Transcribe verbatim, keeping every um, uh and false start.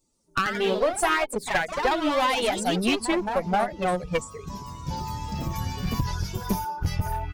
On the alert side, subscribe to W I E S on YouTube for more Nova history.